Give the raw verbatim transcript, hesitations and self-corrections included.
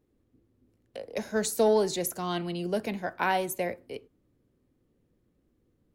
her soul is just gone. When you look in her eyes, there